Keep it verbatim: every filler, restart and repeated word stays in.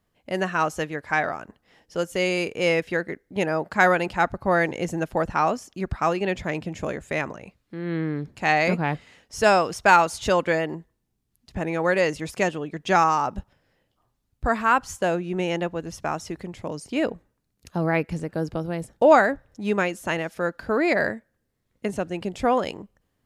in the house of your Chiron. So let's say if your, you know, Chiron in Capricorn is in the fourth house, you're probably going to try and control your family. Mm. Okay. Okay. So spouse, children, depending on where it is, your schedule, your job. Perhaps, though, you may end up with a spouse who controls you. Oh, right. Because it goes both ways. Or you might sign up for a career in something controlling.